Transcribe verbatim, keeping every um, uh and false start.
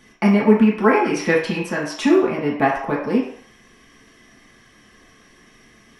And it would be Braley's fifteen cents too, ended Beth quickly.